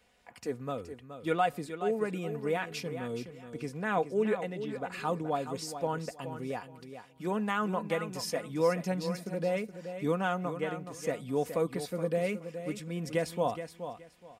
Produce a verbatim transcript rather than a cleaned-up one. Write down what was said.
active mode. Active mode. Your life is Your life already, is already in reaction, in reaction mode, mode because now because all now your energy all is about how do I respond and react. You're now You're not getting now to set your intentions for the day. You're now not You're getting now to set your focus for the day, which means guess what?